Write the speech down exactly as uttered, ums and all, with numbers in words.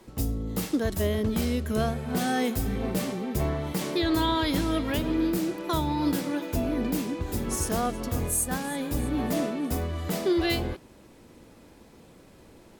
But when you cry, you know you'll bring on the rain, soft and sighing.